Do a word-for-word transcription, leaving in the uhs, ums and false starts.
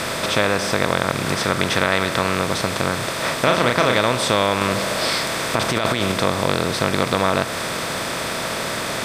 c'è adesso che poi inizierà a vincere Hamilton costantemente. Tra l'altro peccato che Alonso partiva quinto, se non ricordo male.